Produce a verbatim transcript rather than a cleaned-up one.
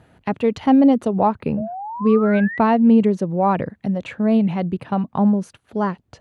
After ten minutes of walking, we were in five meters of water and the terrain had become almost flat.